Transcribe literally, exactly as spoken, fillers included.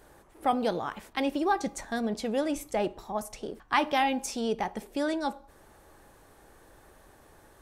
from your life. And if you are determined to really stay positive, I guarantee you that the feeling of